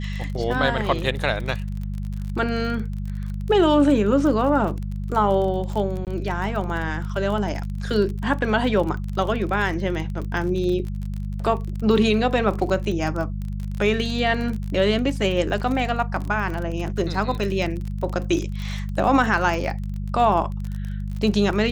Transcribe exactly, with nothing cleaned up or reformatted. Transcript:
โอ้โหทำไมมันคอนเทนต์ขนาดนั้นน่ะมันไม่รู้สิรู้สึกว่าแบบเราคงย้ายออกมาเขาเรียกว่าอะไรอ่ะคือถ้าเป็นมัธยมอ่ะเราก็อยู่บ้านใช่ไหมแบบอ่ะมีก็รูทีนก็เป็นแบบปกติอ่ะแบบไปเรียนเดี๋ยวเรียนพิเศษแล้วก็แม่ก็รับกลับบ้านอะไรเงี้ยตื่นเช้าก็ไปเรียนปกติแต่ว่ามหาลัยอ่ะก็จริงๆอ่ะไม่ได้